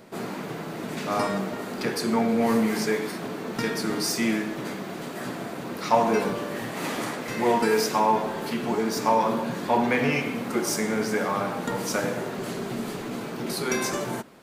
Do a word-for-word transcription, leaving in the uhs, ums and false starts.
um, get to know more music, get to see how the world is, how people is, how how many good singers there are outside. So it's